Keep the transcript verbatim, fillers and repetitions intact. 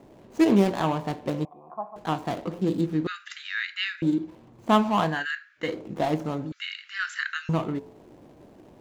so in the end I was like panicking cause I was like okay if we go and play right then we somehow or another that guy is gonna be there then I was like I'm not ready